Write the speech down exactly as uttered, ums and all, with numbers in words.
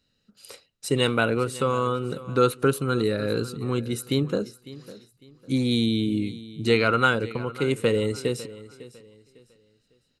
Sin embargo, son dos personalidades muy distintas y llegaron a ver como que diferencias